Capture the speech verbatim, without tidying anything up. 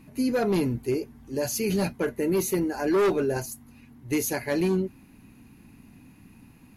Efectivamente, las islas pertenecen al óblast de Sajalín.